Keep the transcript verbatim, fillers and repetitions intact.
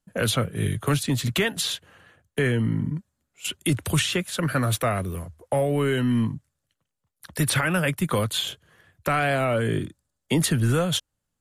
altså øh, kunstig intelligens, øh, et projekt, som han har startet op. Og øh, det tegner rigtig godt. Der er øh, indtil videre